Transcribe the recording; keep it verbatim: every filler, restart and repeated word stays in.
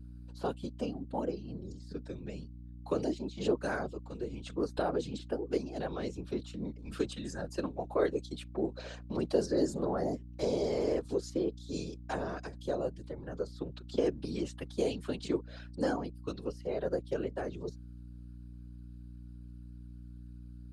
Só que tem um porém nisso também. Quando a gente jogava, quando a gente gostava, a gente também era mais infantilizado. Você não concorda que, tipo, muitas vezes não é, é você que, a, aquela determinado assunto que é besta, que é infantil. Não, é que quando você era daquela idade, você